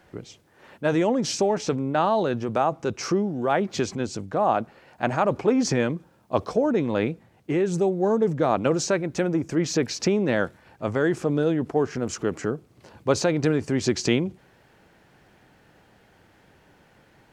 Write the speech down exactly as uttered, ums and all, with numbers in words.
Now, the only source of knowledge about the true righteousness of God and how to please Him accordingly is the Word of God. Notice Second Timothy three sixteen there, a very familiar portion of Scripture. But Second Timothy three sixteen,